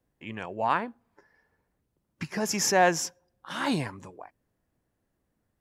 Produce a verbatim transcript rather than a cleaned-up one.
You know why? Because he says, I am the way.